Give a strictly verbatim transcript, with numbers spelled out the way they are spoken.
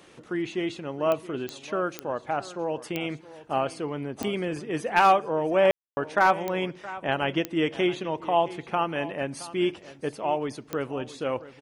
appreciation and love for this church, for our pastoral team. Uh, so when the team is, is out or away or traveling, and I get the occasional call to come and, and speak, it's always a privilege. So